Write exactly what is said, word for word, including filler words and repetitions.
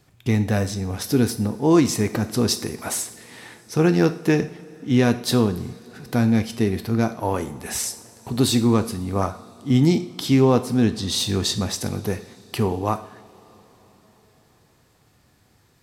現代人はストレスの多い生活をしています。それによって胃や腸に負担が来ている人が多いんです。今年ごがつには胃に気を集める実習をしましたので、今日は